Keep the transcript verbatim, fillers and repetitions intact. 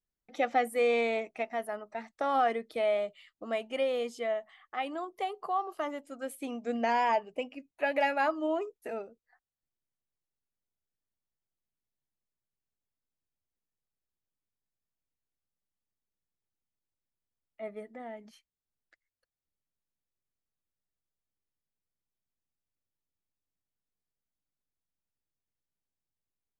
quer fazer, quer casar no cartório, quer uma igreja. Aí não tem como fazer tudo assim do nada, tem que programar muito. É verdade.